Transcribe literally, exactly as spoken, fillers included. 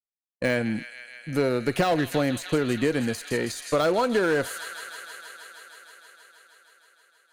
And the, the Calgary Flames clearly did in this case. But I wonder if